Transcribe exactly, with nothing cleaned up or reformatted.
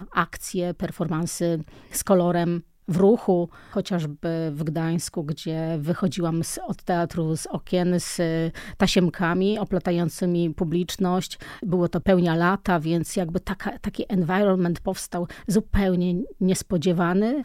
akcje, performansy z kolorem w ruchu, chociażby w Gdańsku, gdzie wychodziłam z, od teatru z okien z tasiemkami oplatającymi publiczność. Było to pełnia lata, więc jakby taka, taki environment powstał zupełnie niespodziewany.